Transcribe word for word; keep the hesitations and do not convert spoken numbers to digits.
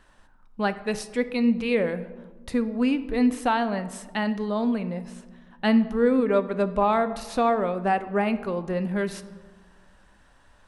Like the stricken deer, to weep in silence and loneliness, and brood over the barbed sorrow that rankled in her